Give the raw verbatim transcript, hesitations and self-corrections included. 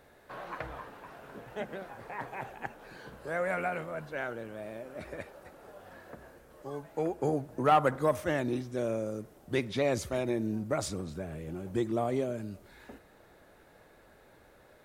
Yeah, we have a lot of fun traveling, man. oh, oh, oh, Robert Goffin, he's the big jazz fan in Brussels there, you know, big lawyer, and